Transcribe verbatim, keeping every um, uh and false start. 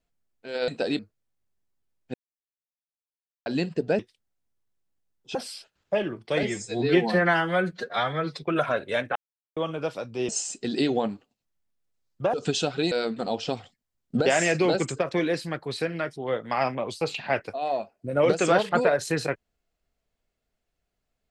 آه، تقريبا اتعلمت بس بس حلو. طيب بس ال وجيت إيه وان هنا عملت عملت كل حاجه، يعني انت عملت ده في قد ايه؟ بس ال إيه وان بس في شهرين آه، من او شهر يعني يا بس دوب كنت بس بتاع تقول اسمك وسنك ومع مع استاذ شحاته، اه ده انا قلت بس بقى شحاته برضو اسسك.